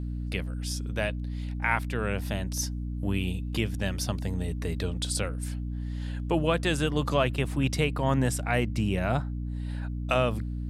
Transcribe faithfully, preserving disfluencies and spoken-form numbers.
givers, that after an offense, we give them something that they don't deserve. But what does it look like if we take on this idea of